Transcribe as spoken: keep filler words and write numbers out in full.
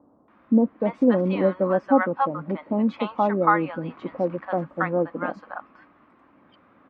Mister Hume was a Republican who changed the party allegiance because of Franklin Roosevelt.